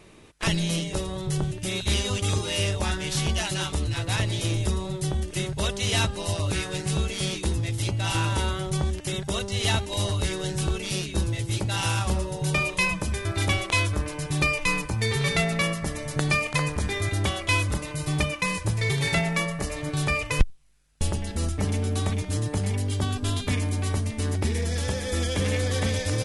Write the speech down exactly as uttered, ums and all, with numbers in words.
Ili ujue wameshinda namna gani, ripoti yako iwe nzuri umefika, ripoti yako iwe nzuri umefika.